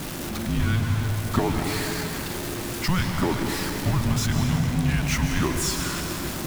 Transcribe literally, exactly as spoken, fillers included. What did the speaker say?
Nie Kolich. Čo je Kolich? Poďme si o ňom niečo viac.